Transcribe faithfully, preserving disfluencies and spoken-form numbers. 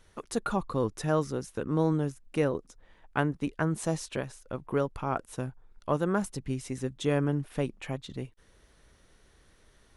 Doctor Cockle tells us that Mullner's Guilt and The Ancestress of Grillparzer are the masterpieces of German fate tragedy.